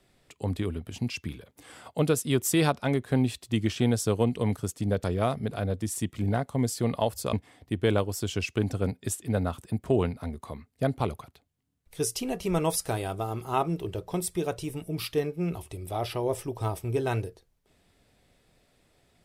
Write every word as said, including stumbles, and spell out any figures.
um die Olympischen Spiele. Und das I O C hat angekündigt, die Geschehnisse rund um Kristina Tajar mit einer Disziplinarkommission aufzuarbeiten. Die belarussische Sprinterin ist in der Nacht in Polen angekommen. Jan Palokat. Kristina Timanowskaja war am Abend unter konspirativen Umständen auf dem Warschauer Flughafen gelandet.